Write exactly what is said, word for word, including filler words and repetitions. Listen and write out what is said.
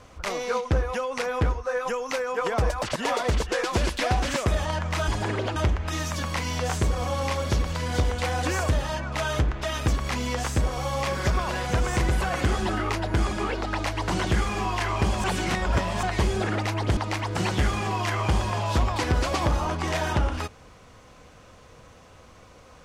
Yo, Lil, yo, Lil, yo, Lil, yo, Lil, yo, Lil, yeah, Lil, let's go. Step like this to be a soldier. You gotta step like that to be a soldier. Come on, let me say you, you, you, you, you, you, you, walk it out.